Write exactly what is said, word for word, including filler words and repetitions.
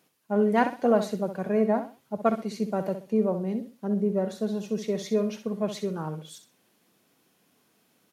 Al llarg de la seva carrera ha participat activament en diverses associacions professionals.